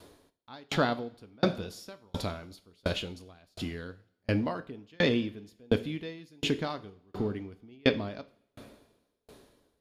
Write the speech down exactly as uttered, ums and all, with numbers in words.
I traveled to Memphis several times for sessions last year, and Mark and Jay even spent a few days in Chicago recording with me at my up